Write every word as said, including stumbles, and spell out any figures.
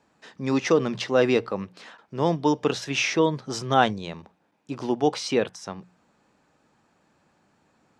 неученым человеком, но он был просвещен знанием и глубок сердцем.